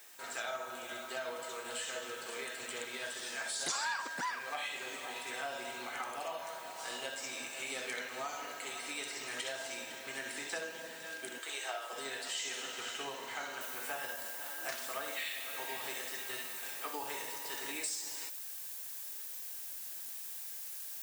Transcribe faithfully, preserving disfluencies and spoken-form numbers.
التعاون للدعوة والإرشاد وتوعية الجاليات للإحسان. نرحب بكم في هذه المحاضرة التي هي بعنوان كيفية النجاة من الفتن، يلقيها فضيلة الشيخ الدكتور محمد بن فهد الفريح عضو هيئة عضو هيئة التدريس